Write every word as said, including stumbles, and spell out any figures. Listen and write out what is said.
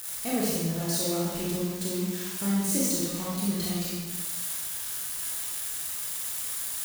Everything that I saw other people do, I insisted upon imitating.